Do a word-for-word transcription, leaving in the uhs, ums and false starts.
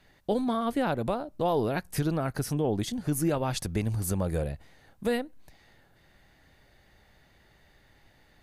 O mavi araba doğal olarak tırın arkasında olduğu için hızı yavaştı benim hızıma göre. Ve